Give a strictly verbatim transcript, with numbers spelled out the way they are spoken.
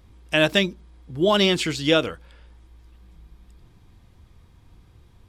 And I think one answers the other.